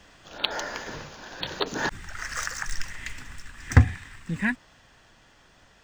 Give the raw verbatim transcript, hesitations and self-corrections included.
你看。